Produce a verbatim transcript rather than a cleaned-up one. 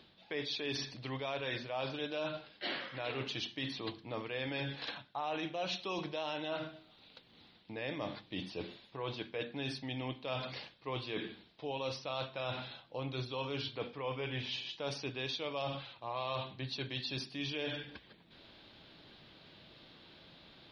pet šest drugara iz razreda, naručiš picu na vreme, ali baš tog dana nema pice. Prođe petnaest minuta, prođe pola sata, onda zoveš da proveriš šta se dešava, a biće, biće, stiže.